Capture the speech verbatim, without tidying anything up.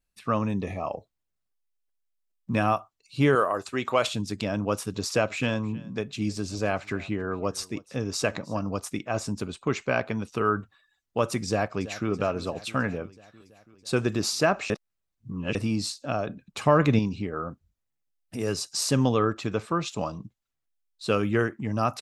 thrown into hell. Now, here are three questions again. What's the deception that Jesus is after here? What's the, uh, the second one? What's the essence of his pushback? And the third, what's exactly true about his alternative? So the deception that he's uh, targeting here is similar to the first one. So you're you're not